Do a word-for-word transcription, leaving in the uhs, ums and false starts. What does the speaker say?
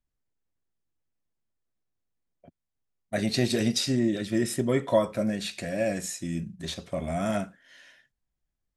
A gente, a gente às vezes se boicota, né? Esquece, deixa pra lá.